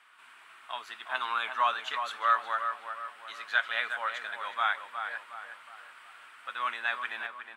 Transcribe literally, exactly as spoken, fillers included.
Obviously, depending on how dry the chips were, were is exactly how far it's going to go back. But they're only now been in.